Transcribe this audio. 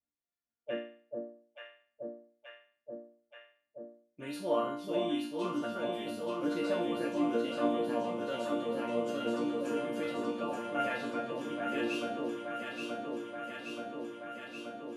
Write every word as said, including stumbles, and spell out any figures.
没错啊，所以除了很多角色，而且像我在金额这上面看到的长头发，这个金额水平非常的高，大概是百分之一百六十。